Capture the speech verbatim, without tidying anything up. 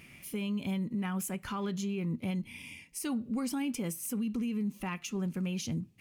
thing, and now psychology. And, and so we're scientists, so we believe in factual information.